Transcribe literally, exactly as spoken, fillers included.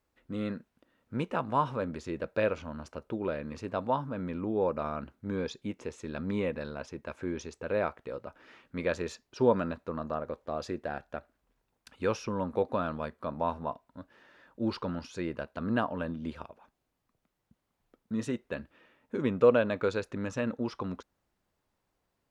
niin mitä vahvempi siitä persoonasta tulee, niin sitä vahvemmin luodaan myös itse sillä mielellä sitä fyysistä reaktiota, mikä siis suomennettuna tarkoittaa sitä, että jos sulla on koko ajan vaikka vahva uskomus siitä, että minä olen lihava, niin sitten hyvin todennäköisesti me sen uskomuksen